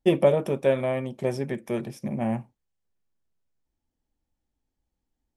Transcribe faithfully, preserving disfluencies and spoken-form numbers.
Sí, paro total, no hay ni clases virtuales, ni nada.